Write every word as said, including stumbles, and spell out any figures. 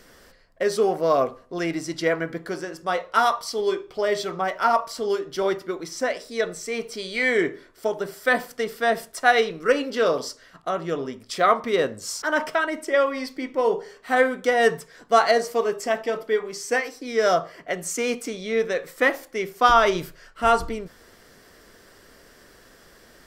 is over, ladies and gentlemen, because it's my absolute pleasure, my absolute joy to be able to sit here and say to you for the fifty-fifth time, Rangers are your league champions. And I can't tell you people how good that is for the ticker to be able to sit here and say to you that fifty-five has been